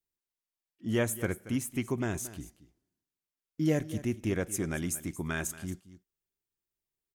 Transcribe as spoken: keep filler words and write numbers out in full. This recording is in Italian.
Gli astrattisti comaschi. Gli architetti razionalisti comaschi